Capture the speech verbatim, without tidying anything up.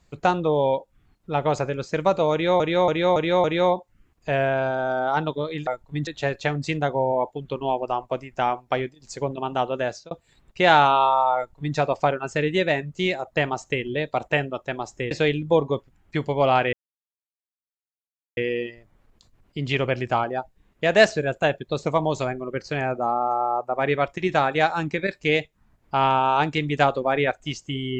sfruttando la cosa dell'osservatorio, eh, hanno il, c'è, c'è un sindaco appunto nuovo da un po' di da un paio di, il secondo mandato adesso, che ha cominciato a fare una serie di eventi a tema stelle, partendo a tema stelle. È il borgo più popolare in giro per l'Italia. E adesso in realtà è piuttosto famoso, vengono persone da, da varie parti d'Italia, anche perché ha anche invitato vari artisti